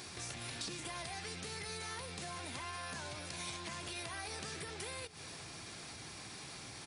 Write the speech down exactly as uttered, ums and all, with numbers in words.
She's got everything that I don't have.